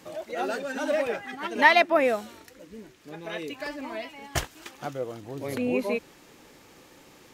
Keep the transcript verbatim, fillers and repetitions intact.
Dale, pollo. La práctica se muestra. Ah, pero con impulso. Sí, sí.